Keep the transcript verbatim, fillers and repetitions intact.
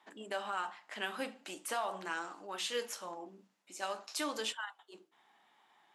衣的话可能会比较难，我是从比较旧的上衣